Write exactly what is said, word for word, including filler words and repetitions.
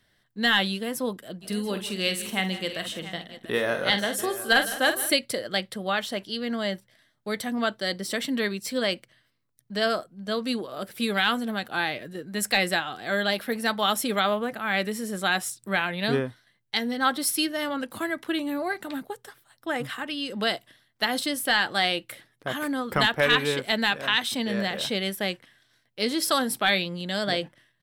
Nah, you guys will do what you guys can to get that shit done. Yeah, that's, and that's what's, that's that's sick to like to watch. Like even with we're talking about the Destruction Derby too. Like they'll there'll be a few rounds, and I'm like, all right, th- this guy's out. Or like for example, I'll see Rob. I'm like, all right, this is his last round, you know. Yeah. And then I'll just see them on the corner putting in work. I'm like, what the fuck? Like, how do you? But that's just that like that I don't know that passion and that yeah. passion yeah, and that yeah. shit is like it's just so inspiring, you know, like. Yeah.